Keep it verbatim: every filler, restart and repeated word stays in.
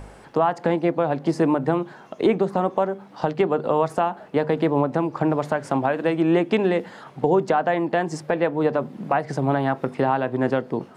तो आज कहीं कहीं पर हल्की से मध्यम, एक दो स्थानों पर हल्की वर्षा या कहीं कहीं पर मध्यम खंड वर्षा की संभावित रहेगी, लेकिन ले बहुत ज़्यादा इंटेंस स्पेल या बहुत ज़्यादा बारिश की संभावना यहाँ पर फिलहाल अभी नज़र तो